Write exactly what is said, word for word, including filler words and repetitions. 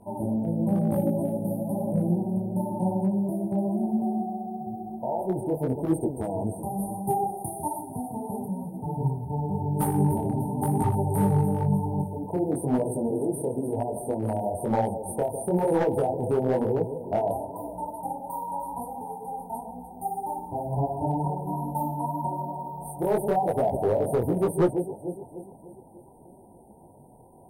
All these different acoustic tones. Including some resonators, so here you have some, uh, some old stuff similar to what Jack is doing over here. Uh, Still static out there, so he just